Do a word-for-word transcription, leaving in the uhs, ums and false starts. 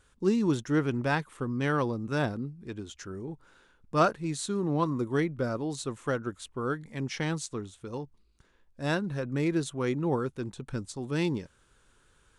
Lee was driven back from Maryland then, it is true, but he soon won the great battles of Fredericksburg and Chancellorsville, and had made his way north into Pennsylvania.